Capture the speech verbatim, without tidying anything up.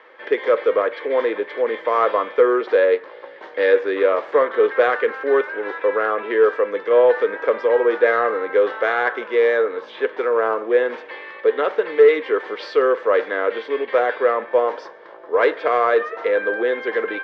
pick up to about twenty to twenty-five on Thursday as the uh, front goes back and forth around here from the Gulf, and it comes all the way down and it goes back again, and it's shifting around winds. But nothing major for surf right now, just little background bumps, right tides, and the winds are going to be